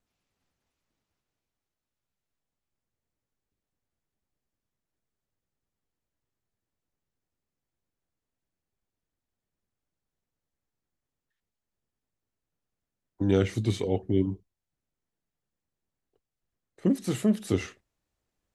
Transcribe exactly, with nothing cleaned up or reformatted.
Ja, ich würde das auch nehmen. fünfzig fünfzig.